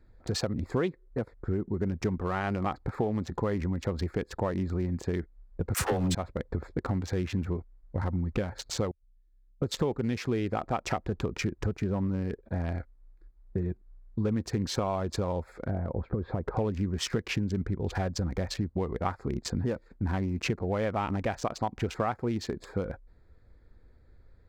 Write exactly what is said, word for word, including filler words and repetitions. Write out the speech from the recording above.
to seventy-three. Yep. We're going to jump around, and that's performance equation, which obviously fits quite easily into the performance aspect of the conversations we're, we're having with guests. So let's talk initially, that, that chapter touch, touches on the uh, the limiting sides of, uh, or I suppose, psychology restrictions in people's heads, and I guess you've worked with athletes and, yep. and how you chip away at that, and I guess that's not just for athletes, it's for